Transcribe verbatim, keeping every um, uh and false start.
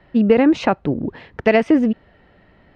výběrem šatů, které si